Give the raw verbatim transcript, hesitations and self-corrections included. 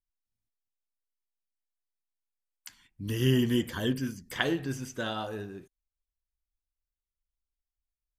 Nee, nee, kalt ist, kalt ist es da. Äh,